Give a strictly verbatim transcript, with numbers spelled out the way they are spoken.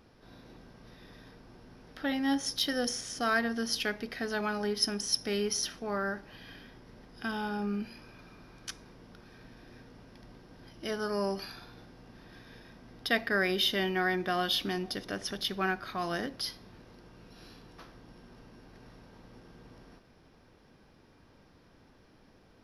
Putting this to the side of the strip because I want to leave some space for um, a little decoration or embellishment, if that's what you want to call it.